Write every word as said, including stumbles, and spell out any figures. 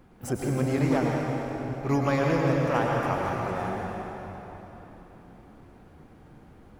สือพิมพ์วันนี้หรือยังรู้ไหมเรื่องนั้นกลายเป็นข่าวดังไปแล้ว